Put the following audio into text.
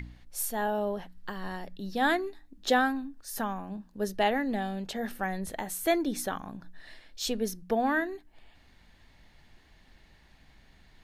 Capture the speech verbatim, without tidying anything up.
So, uh, Yun Jung Song was better known to her friends as Cindy Song. She was born